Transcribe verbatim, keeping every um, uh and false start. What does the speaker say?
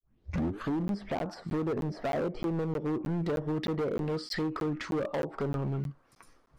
Der Friedensplatz wurde in zwei Themenrouten der Route der Industriekultur aufgenommen.